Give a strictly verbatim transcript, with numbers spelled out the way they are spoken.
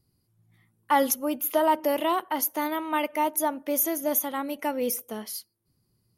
Els buits de la torre estan emmarcats amb peces de ceràmica vistes.